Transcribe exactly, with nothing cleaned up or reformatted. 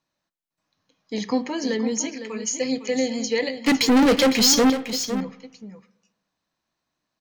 Il compose la musique pour les séries télévisuelles Pépino et Capucine.